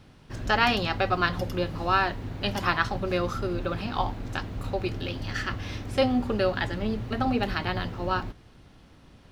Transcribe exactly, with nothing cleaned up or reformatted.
จะได้อย่างเงี้ยไปประมาณหกเดือนเพราะว่าในสถานะของคุณเบลคือโดนให้ออกจากโควิดอะไรอย่างเงี้ยค่ะซึ่งคุณเบลอาจจะไม่ไม่ต้องมีปัญหาด้านนั้นเพราะว่า